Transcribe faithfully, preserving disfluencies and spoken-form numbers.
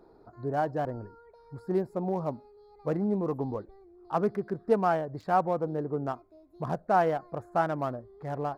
ദുരാചാരങ്ങളിൽ മുസ്ലിം സമൂഹം വരിഞ്ഞു മുറുകുമ്പോൾ അവയ്ക്ക് കൃത്യമായ ദിശാബോധം നൽകുന്ന മഹത്തായ പ്രസ്ഥാനമാണ് കേരള